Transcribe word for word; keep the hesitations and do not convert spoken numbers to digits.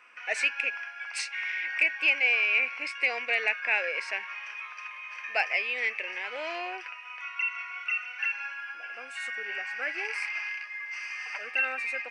Así que, ¿qué tiene este hombre en la cabeza? Vale, hay un entrenador. Vale, vamos a sacudir las vallas. Ahorita no vamos a hacer